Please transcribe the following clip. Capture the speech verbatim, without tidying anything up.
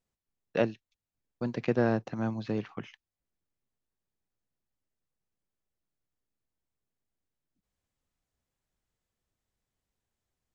تقلب، وانت كده تمام وزي الفل.